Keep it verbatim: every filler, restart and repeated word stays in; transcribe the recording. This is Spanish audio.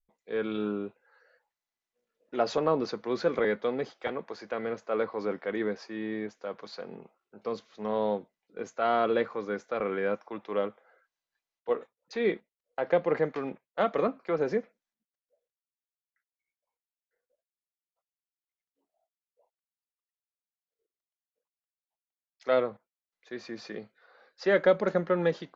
El, la zona donde se produce el reggaetón mexicano, pues sí también está lejos del Caribe, sí está pues en, entonces pues no, está lejos de esta realidad cultural. Por, sí, acá por ejemplo, ah, perdón, ¿qué vas a decir? Claro, sí, sí, sí. Sí, acá por ejemplo en México.